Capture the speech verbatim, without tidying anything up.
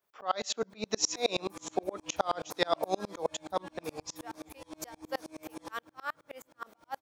Price would be the same. Ford charged their own daughter companies.